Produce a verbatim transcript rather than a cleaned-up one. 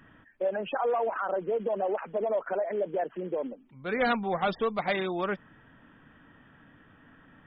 insha allah waxaan rajayn doonaa wax badan oo kale in la gaarsiin doono. beryahanba waxaa soo baxay warar